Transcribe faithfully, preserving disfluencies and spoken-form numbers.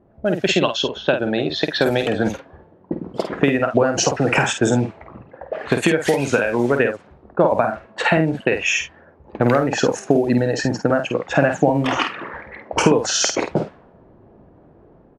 Only fishing like sort of seven metres, six, seven metres, and feeding that worm, stopping the casters, and there's a few F ones there already. I've got about ten fish, and we're only sort of forty minutes into the match. We've got ten F ones plus